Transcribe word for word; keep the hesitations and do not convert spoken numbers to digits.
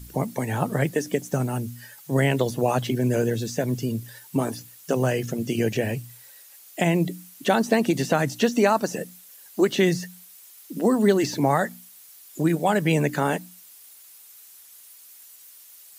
point, point out, right? This gets done on Randall's watch, even though there's a seventeen-month delay from D O J. And John Stankey decides just the opposite, which is we're really smart. We want to be in the con.